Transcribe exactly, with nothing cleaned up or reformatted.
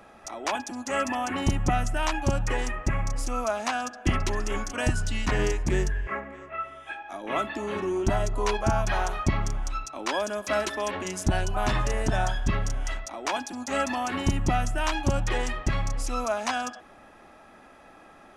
I want to get money past Dangote, so I help people impress Chideke. I want to rule like Obama, I wanna fight for peace like Mandela. I want to get money past Dangote, so I help